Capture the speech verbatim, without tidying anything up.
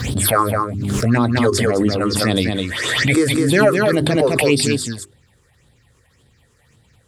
for not guilty by reasonable insanity. Because there have been a couple of cases